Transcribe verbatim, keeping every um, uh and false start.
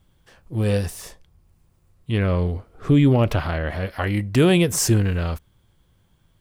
with, you know, who you want to hire. Are you doing it soon enough?